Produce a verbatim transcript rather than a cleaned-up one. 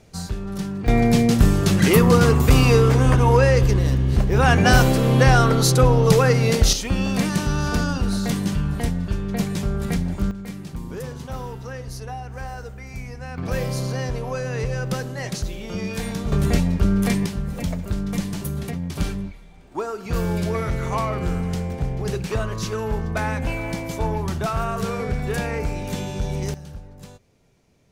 It would be a rude awakening if I knocked them down and stole away your shoes. There's no place that I'd rather be, and that place is anywhere here but next to you. Well, you'll work harder with a gun at your back for a dollar a day.